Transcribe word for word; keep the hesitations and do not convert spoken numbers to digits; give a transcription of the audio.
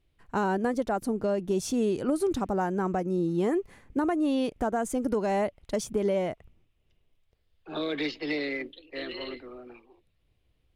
아 나제 자총거 게시 로존 잡발라 남바니인 남바니 다다 생도가 자시델레 어 데시델레 에 보도